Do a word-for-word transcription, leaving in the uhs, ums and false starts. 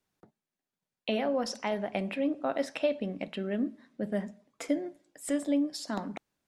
Air was either entering or escaping at the rim with a tin sizzling sound.